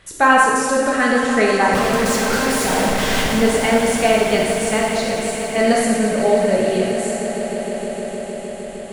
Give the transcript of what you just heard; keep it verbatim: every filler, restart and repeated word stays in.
Spaz stood behind a tree like a Mr Crusoe, in his ambuscade against the savages, and listened with all her ears.